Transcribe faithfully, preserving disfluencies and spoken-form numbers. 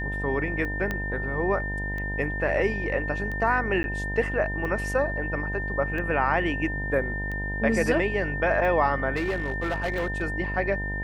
متطورين جدا، اللي هو انت اي انت عشان تعمل تخلق منافسة انت محتاج تبقى في ليفل عالي جدا بالظبط. اكاديميا بقى وعمليا وكل حاجة، وتشز دي حاجة